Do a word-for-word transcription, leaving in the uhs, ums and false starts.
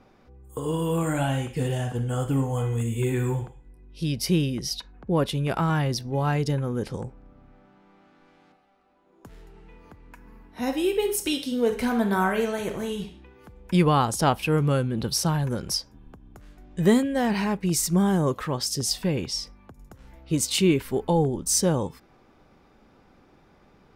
Or I could have another one with you, he teased, watching your eyes widen a little. Have you been speaking with Kaminari lately? You asked after a moment of silence. Then that happy smile crossed his face, his cheerful old self.